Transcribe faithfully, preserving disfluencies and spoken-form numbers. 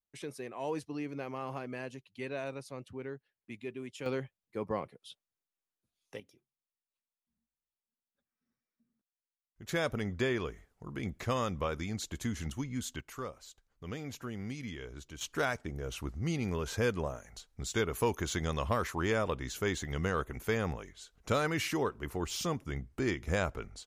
saying always believe in that Mile High Magic. Get at us on Twitter. Be good to each other. Go Broncos. Thank you. It's happening daily. We're being conned by the institutions we used to trust. The mainstream media is distracting us with meaningless headlines instead of focusing on the harsh realities facing American families. Time is short before something big happens.